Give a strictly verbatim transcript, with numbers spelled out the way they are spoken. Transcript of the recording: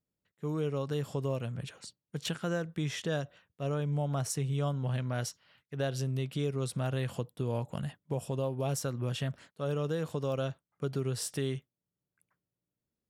که او اراده خدا را میجاست و چقدر بیشتر برای ما مسیحیان مهم است که در زندگی روزمره خود دعا کنیم، با خدا وصل باشیم تا اراده خدا را به درستی